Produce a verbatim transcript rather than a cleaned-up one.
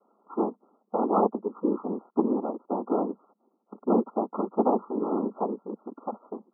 that like the diffusion stimulates their growth, which makes their cultivation more and successful.